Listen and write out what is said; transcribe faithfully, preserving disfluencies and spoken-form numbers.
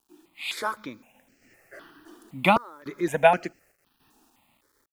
Shocking. God is about to